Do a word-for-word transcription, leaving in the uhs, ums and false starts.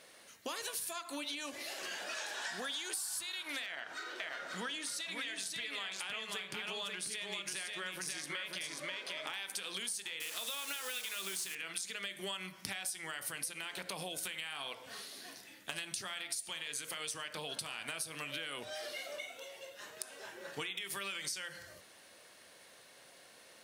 Why the fuck would you? Were you sitting there? Were you sitting Were there you just sitting being like, I don't think like, people don't understand think people the exact reference he's making. making. I have to elucidate it. Although I'm not really going to elucidate it. I'm just going to make one passing reference and not get the whole thing out. And then try to explain it as if I was right the whole time. That's what I'm going to do. What do you do for a living, sir?